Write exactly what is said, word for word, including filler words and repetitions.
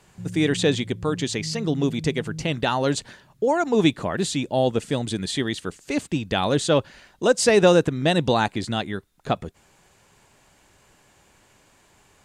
The theater says you could purchase a single movie ticket for ten dollars or a movie card to see all the films in the series for fifty dollars. So let's say, though, that the Men in Black is not your cup of